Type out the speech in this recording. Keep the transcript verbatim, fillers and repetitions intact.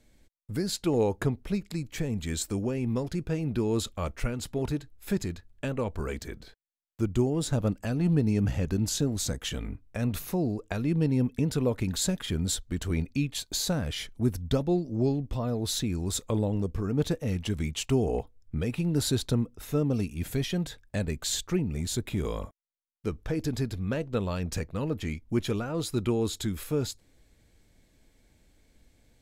This door completely changes the way multi-pane doors are transported, fitted and operated. The doors have an aluminium head and sill section and full aluminium interlocking sections between each sash with double wool pile seals along the perimeter edge of each door, making the system thermally efficient and extremely secure. The patented MagnaLine technology, which allows the doors to first